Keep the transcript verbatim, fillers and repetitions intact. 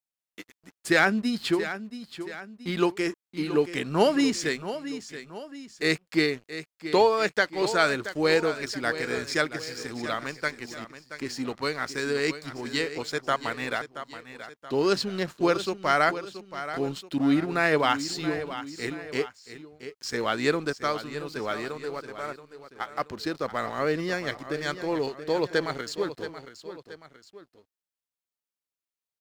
se han dicho, se han dicho, se han dicho y lo que y lo que no dicen, no dicen, no dicen es que, es que toda esta cosa del fuero, que si la credencial, que si se juramentan, que si, que si lo pueden hacer de X o Y o Z manera, todo es un esfuerzo para construir una evasión. El, el, el, el, se evadieron de Estados Unidos, se evadieron de Guatemala. Ah, ah, por cierto, a Panamá venían y aquí tenían todos los, todos los temas resueltos.